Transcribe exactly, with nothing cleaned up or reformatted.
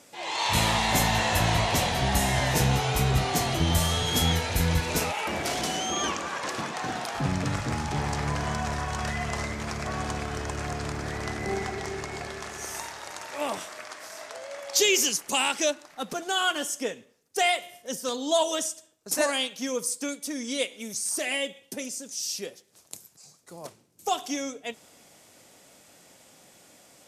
Jesus, Parker, a banana skin. That is the lowest is prank that... you have stooped to yet, you sad piece of shit. Oh, God. Fuck you and...